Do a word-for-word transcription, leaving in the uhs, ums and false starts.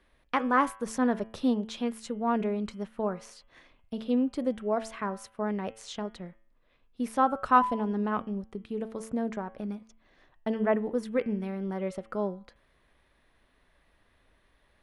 At last the son of a king chanced to wander into the forest, and came to the dwarf's house for a night's shelter. He saw the coffin on the mountain with the beautiful snowdrop in it, and read what was written there in letters of gold.